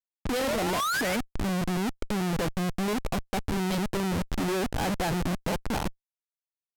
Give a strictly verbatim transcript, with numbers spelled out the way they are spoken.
Here the lecture in the view of supplemental materials are done before class.